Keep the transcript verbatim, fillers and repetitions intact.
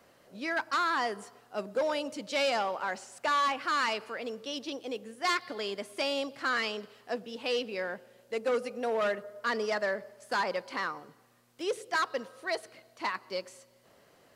Your odds of going to jail are sky high for engaging in exactly the same kind of behavior that goes ignored on the other side of town. These stop and frisk tactics